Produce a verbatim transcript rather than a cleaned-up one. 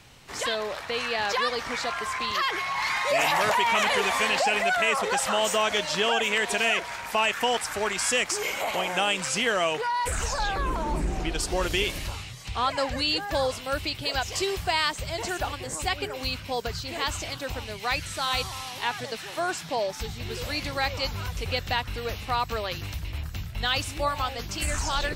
So they uh, really push up the speed. And Murphy coming through the finish, setting the pace with the small dog agility here today. Five faults, forty-six point nine zero. Be the score to beat. On the weave pulls, Murphy came up too fast, entered on the second weave pull, but she has to enter from the right side after the first pull, so she was redirected to get back through it properly. Nice form on the teeter-totter.